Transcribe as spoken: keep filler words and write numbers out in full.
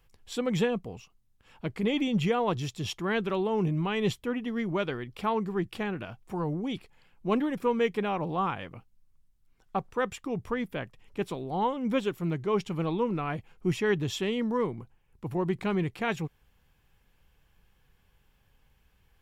Some examples. A Canadian geologist is stranded alone in minus thirty degree weather in Calgary, Canada, for a week, wondering if he'll make it out alive. A prep school prefect gets a long visit from the ghost of an alumni who shared the same room before becoming a casualty.